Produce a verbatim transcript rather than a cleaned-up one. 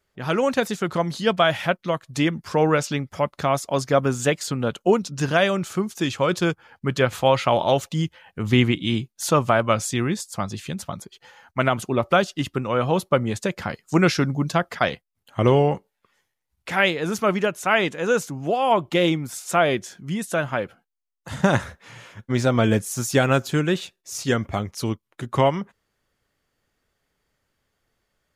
Ja, hallo und herzlich willkommen hier bei Headlock, dem Pro Wrestling Podcast, Ausgabe sechshundertdreiundfünfzig. Heute mit der Vorschau auf die W W E Survivor Series zwanzig vierundzwanzig. Mein Name ist Olaf Bleich, ich bin euer Host, bei mir ist der Kai. Wunderschönen guten Tag, Kai. Hallo. Kai, es ist mal wieder Zeit. Es ist Wargames Zeit. Wie ist dein Hype? Ich sag mal, letztes Jahr natürlich C M Punk zurückgekommen.